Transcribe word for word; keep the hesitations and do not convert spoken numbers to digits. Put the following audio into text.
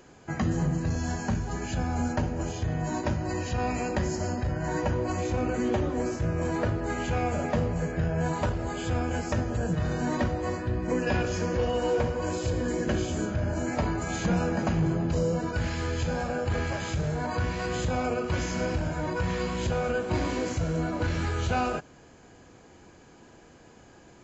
Chora